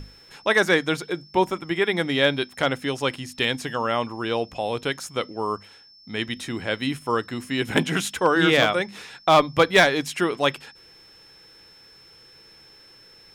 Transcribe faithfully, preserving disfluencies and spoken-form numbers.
Like I say, there's both at the beginning and the end, it kind of feels like he's dancing around real politics that were maybe too heavy for a goofy adventure story or yeah. something. Um, but yeah, it's true. Like,